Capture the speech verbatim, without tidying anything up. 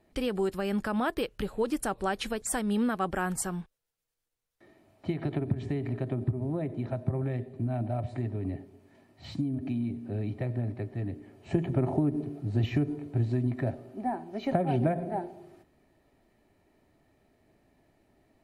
Требуют военкоматы, приходится оплачивать самим новобранцам. Те, которые представители, которые прибывают, их отправляют на обследование, снимки и так далее, и так далее. Все это проходит за счет призывника. Да, за счет. Так же, да? Да.